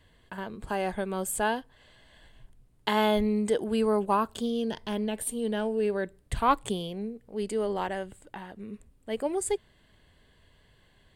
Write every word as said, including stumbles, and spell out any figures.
um, Playa Hermosa. And we were walking, and next thing you know, we were talking. We do a lot of, um, like, almost like